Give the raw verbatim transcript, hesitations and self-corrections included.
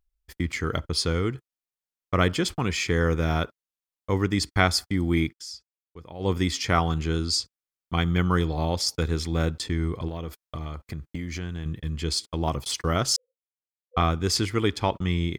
future episode. But I just want to share that over these past few weeks, with all of these challenges, my memory loss that has led to a lot of uh, confusion and, and just a lot of stress, uh, this has really taught me